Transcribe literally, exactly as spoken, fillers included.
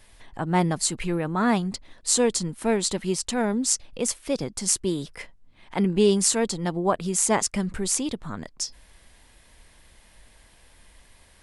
A man of superior mind, certain first of his terms, is fitted to speak, and being certain of what he says can proceed upon it.